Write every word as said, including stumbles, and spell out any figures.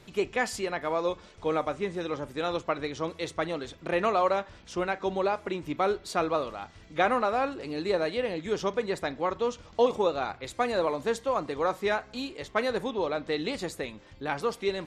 y que casi han acabado con la paciencia de los aficionados, parece que son españoles. Renault ahora suena como la principal salvadora. Ganó Nadal en el día de ayer en el U S Open, ya está en cuartos. Hoy juega España de baloncesto ante Croacia y España de fútbol ante Liechtenstein. Las dos tienen